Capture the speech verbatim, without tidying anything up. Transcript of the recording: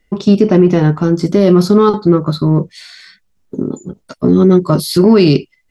聞いてたみたいな感じで、まあ、その後なんかそう、なんかすごい、